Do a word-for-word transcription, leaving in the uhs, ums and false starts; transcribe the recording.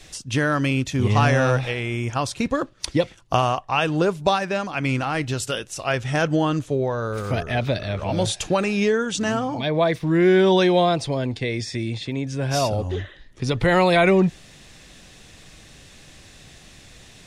Jeremy to yeah. hire a housekeeper. Yep. Uh, I live by them. I mean, I just, it's, I've had one for forever, ever. almost twenty years now. My wife really wants one, Casey. She needs the help. Because so. apparently I don't